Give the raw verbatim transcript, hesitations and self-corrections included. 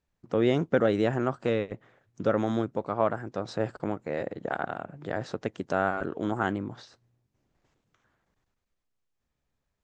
todo bien, pero hay días en los que duermo muy pocas horas, entonces como que ya, ya eso te quita unos ánimos.